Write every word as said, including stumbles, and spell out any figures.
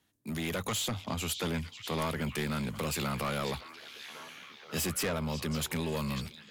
viidakossa, asustelin tuolla Argentiinan ja Brasilian rajalla. Ja sitten siellä me oltiin myöskin luonnon